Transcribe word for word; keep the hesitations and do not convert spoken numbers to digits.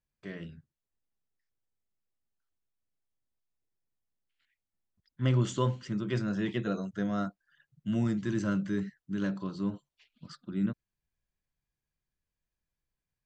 Ok. Me gustó, siento que es una serie que trata un tema muy interesante del acoso masculino.